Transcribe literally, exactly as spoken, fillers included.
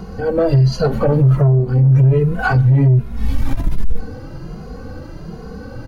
Nana is suffering from migraine again.